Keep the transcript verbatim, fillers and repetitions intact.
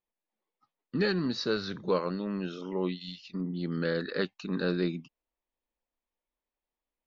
Nermes azeggaɣ n umeẓlu-ik n yimal akken ad ak-d-yini.